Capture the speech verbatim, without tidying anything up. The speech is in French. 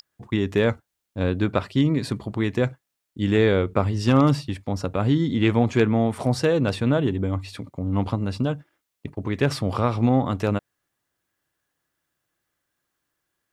propriétaire euh, de parking. Ce propriétaire, il est euh, parisien, si je pense à Paris. Il est éventuellement français, national. Il y a des bailleurs qui sont, qui ont une empreinte nationale. Les propriétaires sont rarement internationaux.